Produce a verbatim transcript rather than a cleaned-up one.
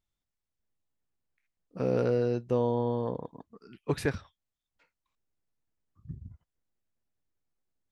Euh, dans Auxerre.